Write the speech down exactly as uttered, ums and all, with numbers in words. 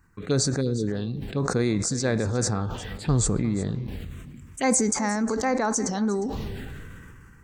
各式各样的人都可以自在的喝茶，畅所欲言。在紫藤不代表紫藤庐。